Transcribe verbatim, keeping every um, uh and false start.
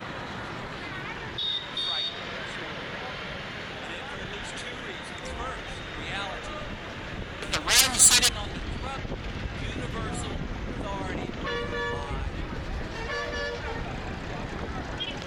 Sitting on the throne, universal authority.